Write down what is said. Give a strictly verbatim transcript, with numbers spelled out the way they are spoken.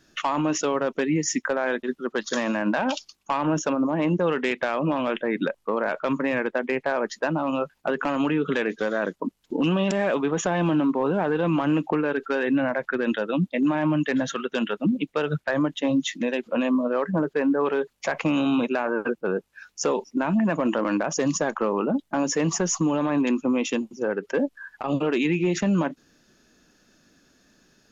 ஃபார்மர்ஸோட பெரிய சிக்கலா இருக்கிற பிரச்சனை என்னன்னா, ஃபார்மர்ஸ் சம்பந்தமா எந்த ஒரு டேட்டாவும் அவங்கள்ட்ட இல்லை. இப்போ ஒரு கம்பெனியை எடுத்தா டேட்டா வச்சுதான் அவங்க அதுக்கான முடிவுகள் எடுக்கிறதா இருக்கும். உண்மையில விவசாயம் பண்ணும் போது அதுல மண்ணுக்குள்ள இருக்கிறது என்ன நடக்குதுன்றதும் என்வாயன்மெண்ட் என்ன சொல்லுதுன்றதும் இப்ப இருக்க கிளைமேட் சேஞ்ச் நிறைவோட எங்களுக்கு எந்த ஒரு ட்ராக்கிங்கும் இல்லாத இருக்குது. ஸோ நாங்க என்ன பண்றோம்டா, சென்சாக்ரோவில் நாங்க சென்சஸ் மூலமா இந்த இன்ஃபர்மேஷன்ஸ் எடுத்து அவங்களோட இரிகேஷன்